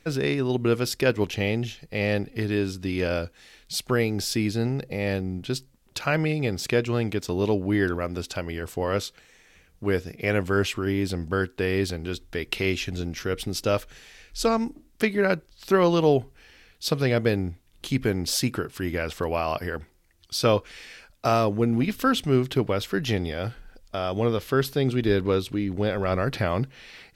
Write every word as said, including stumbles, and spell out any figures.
has a little bit of a schedule change, and it is the uh, spring season, and just timing and scheduling gets a little weird around this time of year for us with anniversaries and birthdays and just vacations and trips and stuff. So I'm figured I'd throw a little something I've been keeping secret for you guys for a while out here. So uh, when we first moved to West Virginia, uh, one of the first things we did was we went around our town